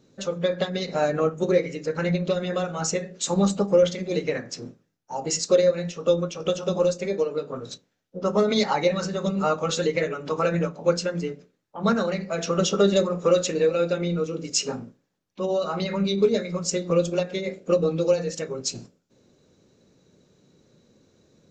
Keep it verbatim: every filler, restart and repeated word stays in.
ছোট্ট একটা আমি নোটবুক রেখেছি, যেখানে কিন্তু আমি আমার মাসের সমস্ত খরচটা কিন্তু লিখে রাখছি। আর বিশেষ করে অনেক ছোট ছোট ছোট খরচ থেকে বড় বড় খরচ। তো তখন আমি আগের মাসে যখন আহ, খরচটা লিখে রাখলাম, তখন আমি লক্ষ্য করছিলাম যে আমার না অনেক আহ, ছোট ছোট যে কোনো খরচ ছিল, যেগুলো হয়তো আমি নজর দিচ্ছিলাম। তো আমি এখন কি করি, আমি এখন সেই খরচ গুলাকে পুরো বন্ধ করার চেষ্টা করছি।